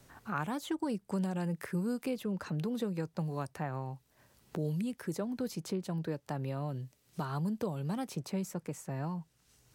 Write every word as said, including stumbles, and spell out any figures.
알아주고 있구나라는 그게 좀 감동적이었던 것 같아요. 몸이 그 정도 지칠 정도였다면 마음은 또 얼마나 지쳐 있었겠어요.